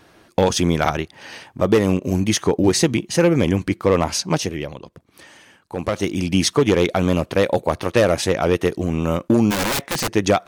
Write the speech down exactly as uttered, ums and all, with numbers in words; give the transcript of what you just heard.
o similari. Va bene un, un disco U S B, sarebbe meglio un piccolo N A S, ma ci arriviamo dopo. Comprate il disco, direi almeno tre o quattro tera. Se avete un, un Mac siete già